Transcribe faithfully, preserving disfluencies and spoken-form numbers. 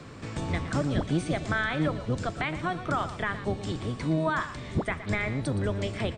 นำข้าวเหนียวที่เสียบไม้ลงคลุกกับแป้งทอดกรอบราโกกิให้ทั่วจากนั้นจุ่มลงในไข่